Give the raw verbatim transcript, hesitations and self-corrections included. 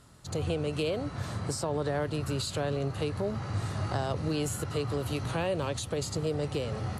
To him again, the solidarity of the Australian people uh, with the people of Ukraine, I expressed to him again.